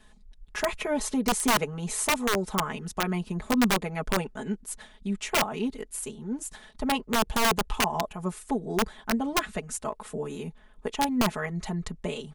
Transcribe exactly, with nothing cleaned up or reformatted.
Treacherously deceiving me several times by making humbugging appointments, you tried, it seems, to make me play the part of a fool and a laughing-stock for you, which I never intend to be.